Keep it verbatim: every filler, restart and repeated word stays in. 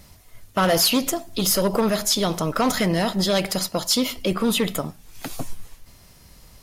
Par la suite, il se reconvertit en tant qu'entraîneur, directeur sportif et consultant.